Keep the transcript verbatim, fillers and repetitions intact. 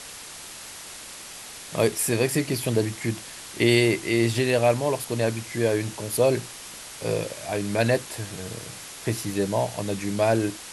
Ouais, c'est vrai que c'est une question d'habitude. Et, et généralement, lorsqu'on est habitué à une console, euh, à une manette euh, précisément, on a du mal